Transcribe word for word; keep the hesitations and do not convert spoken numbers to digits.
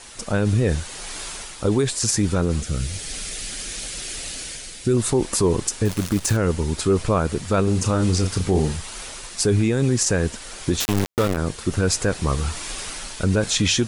I am here. I wish to see Valentine. Villefort thought it would be terrible to reply that Valentine was at a ball, so he only said that she was going out with her stepmother, and that she should